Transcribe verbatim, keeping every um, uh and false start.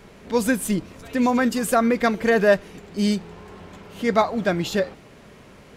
pozycji. W tym momencie zamykam kredę i chyba uda mi się